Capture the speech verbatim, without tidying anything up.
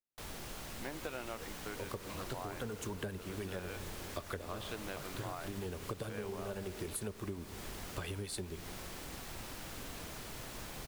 ఒక పాత కోటను చూడ్డానికి వెళ్ళాను. అక్కడ అర్ధరాత్రి నేను ఒక్కదాన్నే ఉన్నానని తెలిసినప్పుడు భయం వేసింది.